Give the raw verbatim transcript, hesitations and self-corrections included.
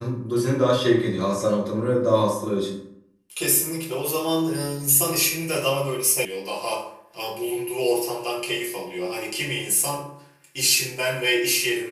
Bu da seni daha şevk ediyor. Hastane ortamına ve daha hastalar için. Kesinlikle. O zaman e, insan işini de daha böyle seviyor. Daha, daha bulunduğu ortamdan keyif alıyor. Hani kimi insan işinden ve iş yerinden